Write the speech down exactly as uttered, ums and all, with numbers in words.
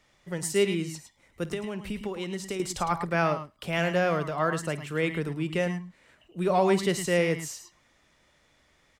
different cities. But then when people in the States talk about Canada or the artists like Drake or The Weeknd, we always just say it's